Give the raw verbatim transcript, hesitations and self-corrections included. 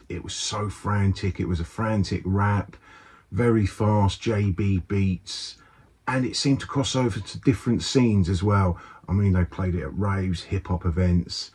it was so frantic. It was a frantic rap, very fast J B beats, and it seemed to cross over to different scenes as well. I mean, they played it at raves, hip-hop events,